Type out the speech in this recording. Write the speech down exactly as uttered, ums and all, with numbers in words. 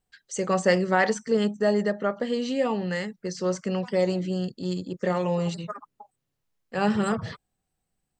Você consegue vários clientes dali da própria região, né? Pessoas que não querem vir e ir para longe. Aham.